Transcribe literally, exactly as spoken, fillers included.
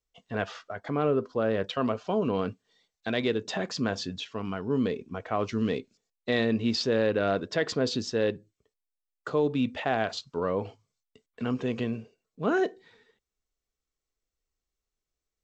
And I, I come out of the play, I turn my phone on, and I get a text message from my roommate, my college roommate. And he said, uh, the text message said, Kobe passed, bro. And I'm thinking, what?